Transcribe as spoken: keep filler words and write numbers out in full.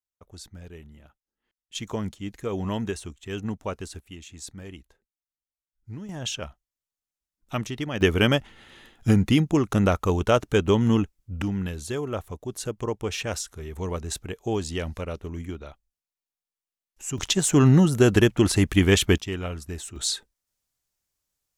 cu smerenia și conchid că un om de succes nu poate să fie și smerit. Nu e așa. Am citit mai devreme, în timpul când a căutat pe Domnul, Dumnezeu l-a făcut să propășească. E vorba despre Ozia, împăratul lui Iuda. Succesul nu-ți dă dreptul să-i privești pe ceilalți de sus.